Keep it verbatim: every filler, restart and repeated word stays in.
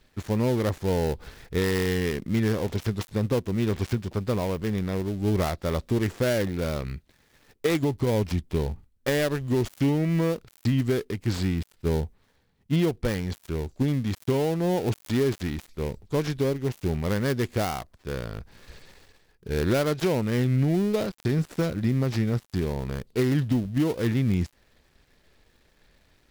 Il fonografo eh, milleottocentosettantotto milleottocentottantanove venne inaugurata la Tour Eiffel. Ego cogito, ergo sum, sive existo. Io penso, quindi sono, ossia esisto. Cogito ergo sum, René Descartes. Eh, la ragione è nulla senza l'immaginazione e il dubbio è l'inizio.